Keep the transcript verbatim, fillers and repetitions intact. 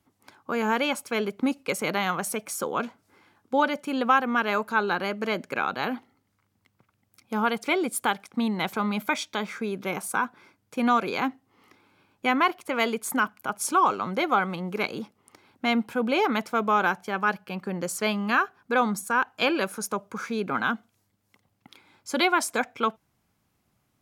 Och jag har rest väldigt mycket sedan jag var sex år. Både till varmare och kallare breddgrader. Jag har ett väldigt starkt minne från min första skidresa till Norge. Jag märkte väldigt snabbt att slalom, det var min grej. Men problemet var bara att jag varken kunde svänga, bromsa eller få stopp på skidorna. Så det var störtlopp.